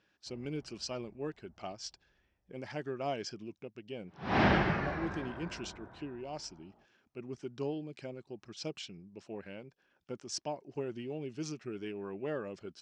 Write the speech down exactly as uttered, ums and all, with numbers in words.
Some minutes of silent work had passed, and the haggard eyes had looked up again, not with any interest or curiosity, but with a dull mechanical perception beforehand that the spot where the only visitor they were aware of had